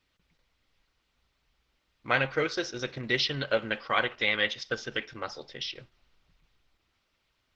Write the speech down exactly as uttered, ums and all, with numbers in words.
Myonecrosis is a condition of necrotic damage specific to muscle tissue.